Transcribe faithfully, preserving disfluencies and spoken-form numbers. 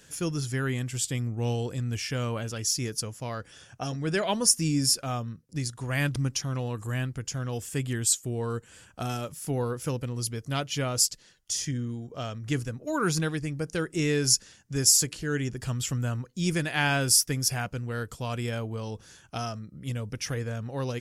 fill this very interesting role in the show as I see it so far, um, where they're almost these um, these grand maternal or grand paternal figures for uh, for Philip and Elizabeth, not just to um, give them orders and everything, but there is this security that comes from them, even as things happen where Claudia will, um, you know, betray them, or like